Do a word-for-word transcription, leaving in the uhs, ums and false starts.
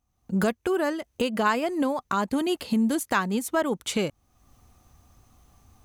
Guttural એ ગાયનનું આધુનિક હિન્દુસ્તાની સ્વરૂપ છે.